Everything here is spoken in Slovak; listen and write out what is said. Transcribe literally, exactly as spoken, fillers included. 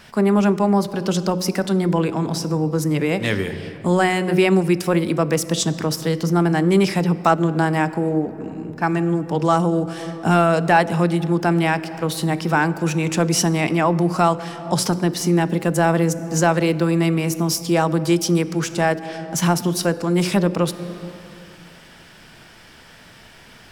Ako nemôžem pomôcť, pretože toho psíka to neboli, on o sebe vôbec nevie. Nevie. Len vie mu vytvoriť iba bezpečné prostredie. To znamená nenechať ho padnúť na nejakú kamennú podlahu, dať, hodiť mu tam nejaký, proste nejaký vánkuš, niečo, aby sa ne, neobúchal. Ostatné psy napríklad zavrieť, zavrieť do inej miestnosti alebo deti nepúšťať, zhasnúť svetlo, nechať ho proste